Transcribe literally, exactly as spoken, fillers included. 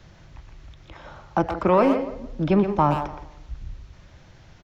открой гемпад